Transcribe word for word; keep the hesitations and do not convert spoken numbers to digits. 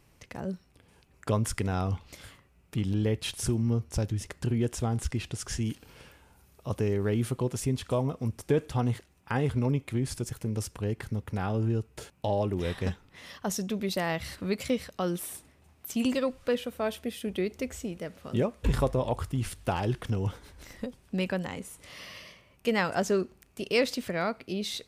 Gell? Ganz genau. Bei letzten Sommer zwanzig dreiundzwanzig war das gewesen, an den Raven-Gottesdienst gegangen und dort habe ich eigentlich noch nicht gewusst, dass ich dann das Projekt noch genauer wird anschauen. Also du bist eigentlich wirklich als Zielgruppe schon fast bist du dort gewesen, in dem Fall? Ja, ich habe da aktiv teilgenommen. Mega nice. Genau, also die erste Frage ist,